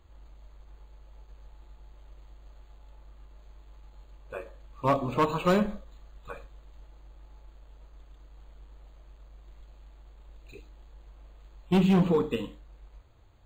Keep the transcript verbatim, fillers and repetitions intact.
طيب مش واضحة شوية؟ طيب اوكي مين فيهم فوق التاني؟